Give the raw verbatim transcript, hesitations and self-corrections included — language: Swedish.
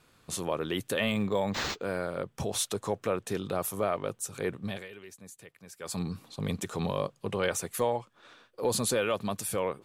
Och så var det lite engångsposter eh, kopplade till det här förvärvet, red, med redovisningstekniska som, som inte kommer att dröja sig kvar. Och sen så är det då att man inte får